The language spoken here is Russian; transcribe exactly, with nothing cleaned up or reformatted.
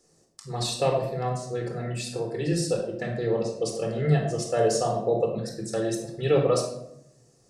Масштабы финансово-экономического кризиса и темпы его распространения заставили самых опытных специалистов мира в раз...